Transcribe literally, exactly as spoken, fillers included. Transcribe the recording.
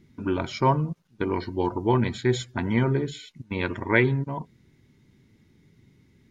El blasón de los Borbones Españoles ni el Reino